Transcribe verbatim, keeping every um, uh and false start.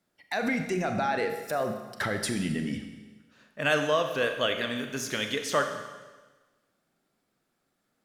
Everything about it felt cartoony to me. And I love that, like, I mean, this is going to get start